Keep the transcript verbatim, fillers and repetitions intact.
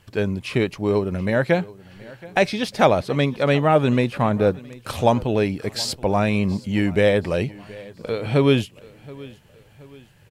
in the church world in America. Actually, just tell us. I mean, I mean, rather than me trying to clumpily explain you badly, uh, who is